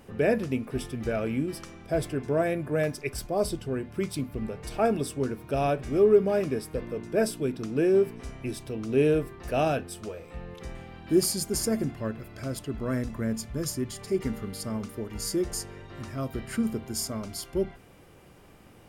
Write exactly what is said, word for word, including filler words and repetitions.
Abandoning Christian values, Pastor Brian Grant's expository preaching from the timeless Word of God will remind us that the best way to live is to live God's way. This is the second part of Pastor Brian Grant's message taken from Psalm forty-six and how the truth of the psalm spoke